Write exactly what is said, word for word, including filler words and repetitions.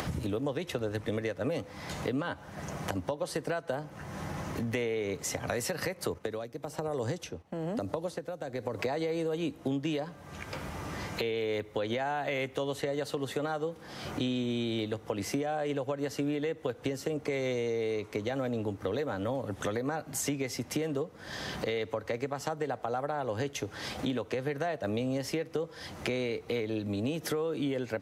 y lo hemos dicho desde el primer día también. Es más, tampoco se trata de... Se agradece el gesto, pero hay que pasar a los hechos. Uh-huh. Tampoco se trata que porque haya ido allí un día... Eh, pues ya eh, todo se haya solucionado y los policías y los guardias civiles pues piensen que, que ya no hay ningún problema, ¿no? El problema sigue existiendo eh, porque hay que pasar de la palabra a los hechos. Y lo que es verdad, también es cierto, que el ministro y el